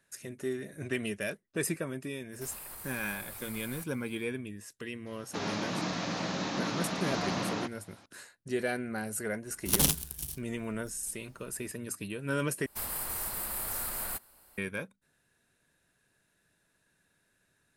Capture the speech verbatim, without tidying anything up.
gente de mi edad. Básicamente en esas ah, reuniones, la mayoría de mis primos, sobrinos, bueno, más que nada primos, sobrinos no, ya eran más grandes que yo, mínimo unos cinco o seis años que yo, nada más tenía edad.